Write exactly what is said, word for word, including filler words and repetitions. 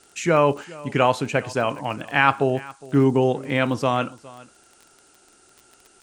show. You could also check us out on Apple, Google, Amazon,